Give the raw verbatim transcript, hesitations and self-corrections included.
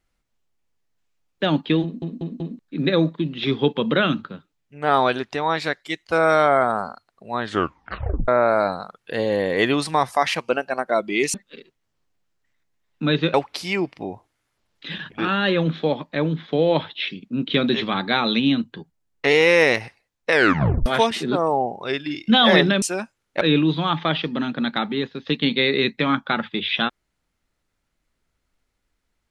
Então, que eu. É o de roupa branca? Não, ele tem uma jaqueta. Uma jaqueta. É, ele usa uma faixa branca na cabeça. Mas É é. o Kill, pô. Ele- Ah, é um, for, é um forte, um que anda devagar, lento. É. É. Eu acho que Forte ele. não. Ele. Não, É. ele não é. Isso é- Ele usa uma faixa branca na cabeça. Eu sei quem que é. Ele tem uma cara fechada.